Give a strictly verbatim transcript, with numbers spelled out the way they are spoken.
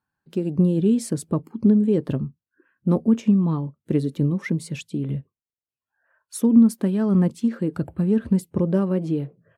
дней рейса с попутным ветром, но очень мал при затянувшемся штиле. Судно стояло на тихой, как поверхность пруда, воде,